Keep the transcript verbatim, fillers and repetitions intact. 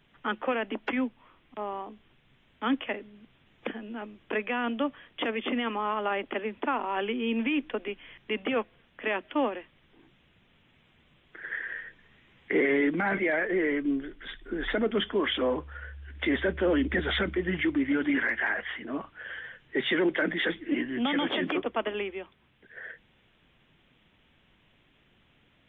ancora di più, uh, anche pregando, ci avviciniamo alla eternità, all'invito di, di Dio creatore. Eh, Maria, eh, sabato scorso c'è stato in piazza San Pietro il giubileo dei ragazzi, no? E c'erano tanti. Eh, non ho sentito, Padre Livio.